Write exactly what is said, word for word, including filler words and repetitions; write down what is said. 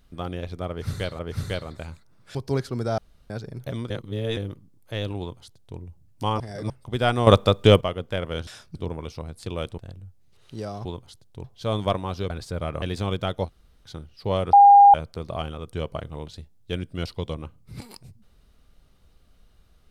tai niin ei se tarvitse kerran, kerran tehdä. Mut tuliko sulla mitään siinä? En, ei, ei, ei luultavasti tullut. Mä oon, okay. Kun pitää noudattaa työpaikan terveys- ja turvallisuusohjeet, silloin ei tule. Joo. Luultavasti tullut. Se on varmaan syöpäinen se rado. Eli se oli tää kohta, suojaudu aina työpaikallasi ja nyt myös kotona.